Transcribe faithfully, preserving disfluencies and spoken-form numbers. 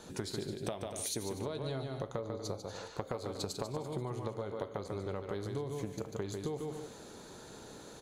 То есть там всего два дня показывается, показывать остановки можно добавить, показывать номера поездов, фильтр поездов.